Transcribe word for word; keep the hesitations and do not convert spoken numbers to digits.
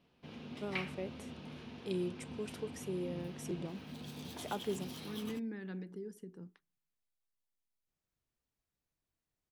en fait. Et du coup, je trouve que c'est euh, que c'est bien. C'est apaisant. Ouais, même euh, la météo, c'est top.